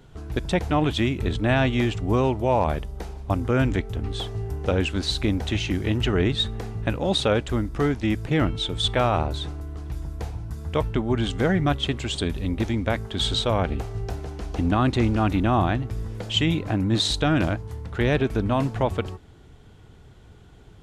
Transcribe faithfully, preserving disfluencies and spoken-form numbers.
The technology is now used worldwide on burn victims, those with skin tissue injuries, and also to improve the appearance of scars. Doctor Wood is very much interested in giving back to society. In nineteen ninety-nine, she and Miz Stoner created the non-profit